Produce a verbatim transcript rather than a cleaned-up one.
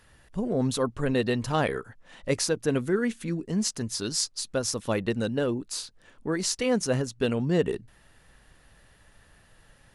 Poems are printed entire, except in a very few instances specified in the notes, where a stanza has been omitted.